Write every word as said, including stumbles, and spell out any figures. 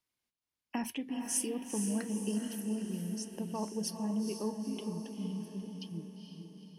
After being sealed for more than eighty-four years, the vault was finally opened in twenty thirteen.